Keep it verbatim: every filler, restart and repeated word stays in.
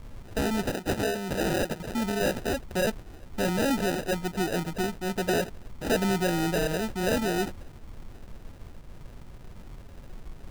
seventy billion dollars.